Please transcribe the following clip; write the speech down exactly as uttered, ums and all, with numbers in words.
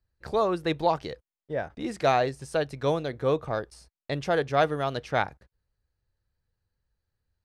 closed, they block it. Yeah. These guys decide to go in their go-karts and try to drive around the track.